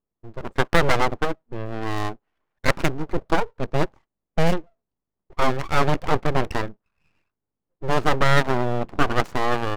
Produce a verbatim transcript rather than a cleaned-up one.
Donc c'est pas maladroit, mais après beaucoup de temps, peut-être, et avec un peu d'alcool. Dans un bar ou trois brasseurs,